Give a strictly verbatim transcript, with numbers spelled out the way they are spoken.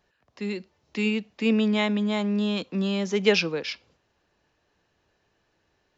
Ты ты ты меня меня не не задерживаешь.